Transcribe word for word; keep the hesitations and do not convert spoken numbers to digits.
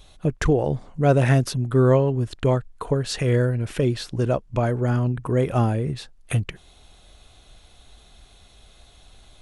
A tall, rather handsome girl with dark, coarse hair and a face lit up by round, gray eyes entered.